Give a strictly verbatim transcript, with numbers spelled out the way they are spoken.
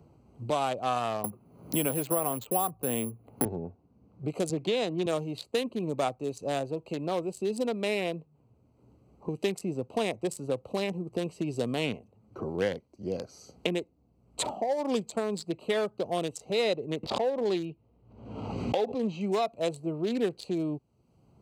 by, um, you know, his run on Swamp Thing. Mm-hmm. Because, again, you know, he's thinking about this as, okay, no, this isn't a man who thinks he's a plant. This is a plant who thinks he's a man. Correct, yes. And it totally turns the character on its head, and it totally opens you up as the reader to